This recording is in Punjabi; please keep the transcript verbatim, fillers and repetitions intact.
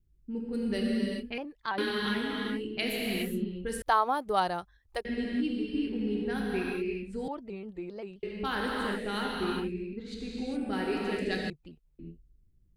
Mukundan N I I S ਨੇ ਪ੍ਰਸਤਾਵਾਂ ਦੁਆਰਾ ਤਕਨੀਕੀ ਵਿੱਤੀ ਉਮੀਦਾਂ ਤੇ ਜ਼ੋਰ ਦੇਣ ਦੇ ਲਈ ਭਾਰਤ ਸਰਕਾਰ ਦੇ ਦ੍ਰਿਸ਼ਟੀਕੋਣ ਬਾਰੇ ਚਰਚਾ ਕੀਤੀ।